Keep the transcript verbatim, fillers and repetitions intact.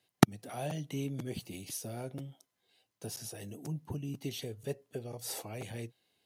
Mit all dem möchte ich sagen, dass es eine unpolitische Wettbewerbsfreiheit